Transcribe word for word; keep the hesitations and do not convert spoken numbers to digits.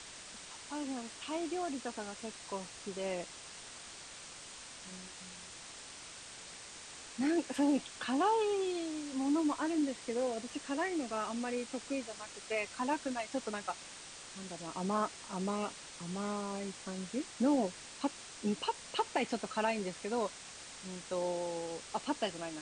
やっぱりね、私タイ料理とかが結構好きで、うん、なんか、そうね、辛いものもあるんですけど、私辛いのがあんまり得意じゃなくて、辛くない、ちょっとなんか、なんだろうな、甘甘甘い感じの、パうん、パパッタイちょっと辛いんですけど、うんと、あ、パッタイじゃないな。